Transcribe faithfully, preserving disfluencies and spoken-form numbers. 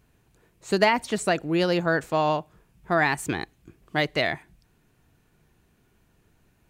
So that's just like really hurtful harassment right there.